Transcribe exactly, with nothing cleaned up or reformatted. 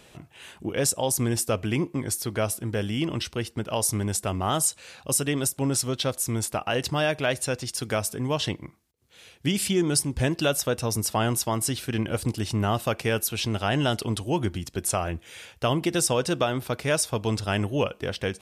U S-Außenminister Blinken ist zu Gast in Berlin und spricht mit Außenminister Maas. Außerdem ist Bundeswirtschaftsminister Altmaier gleichzeitig zu Gast in Washington. Wie viel müssen Pendler zweitausendzweiundzwanzig für den öffentlichen Nahverkehr zwischen Rheinland und Ruhrgebiet bezahlen? Darum geht es heute beim Verkehrsverbund Rhein-Ruhr. Der stellt